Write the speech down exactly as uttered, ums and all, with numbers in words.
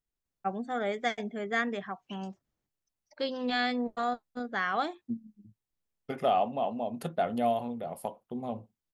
Xong sau đấy dành thời gian để học ừ, kinh uh, nho giáo ấy. Tức là ổng ổng ổng thích đạo nho hơn đạo Phật đúng không?